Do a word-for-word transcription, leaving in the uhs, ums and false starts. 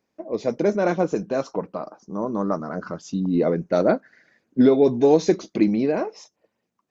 o sea, tres naranjas enteras cortadas, ¿no? No la naranja así aventada. Luego dos exprimidas